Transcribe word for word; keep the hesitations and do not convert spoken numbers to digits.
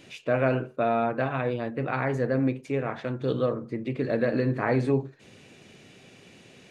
تشتغل، فده هي- هتبقى عايزة دم كتير عشان تقدر تديك الأداء اللي أنت عايزه.